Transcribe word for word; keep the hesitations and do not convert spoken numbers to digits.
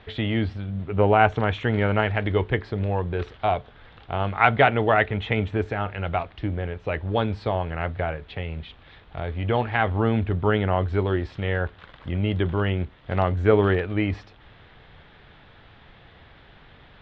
Actually used the last of my string the other night, had to go pick some more of this up. Um, I've gotten to where I can change this out in about two minutes, like one song, and I've got it changed. Uh, if you don't have room to bring an auxiliary snare, you need to bring an auxiliary at least